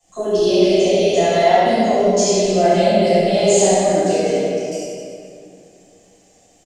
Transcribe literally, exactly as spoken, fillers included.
horiek bete eta Garapen Kontseiluaren bermea izango lukete.